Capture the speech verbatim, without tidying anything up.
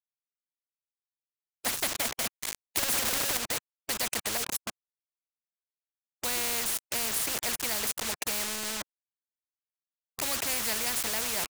Pues eh, sí, al final es como que, mm, como que ella le hace la vida